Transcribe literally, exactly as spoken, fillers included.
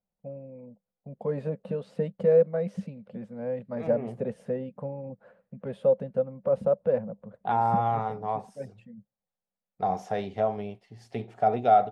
com, com coisa que eu sei que é mais simples, né? Mas já me Uhum. estressei com o pessoal tentando me passar a perna, porque sempre Ah, tem um nossa. espertinho. Nossa, aí realmente você tem que ficar ligado.